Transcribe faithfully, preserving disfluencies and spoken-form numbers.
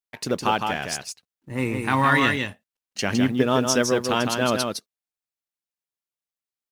to the, to podcast. the podcast. Hey, how, how are, are you? John, John, you've been, you've been on, on several, several times, times now. It's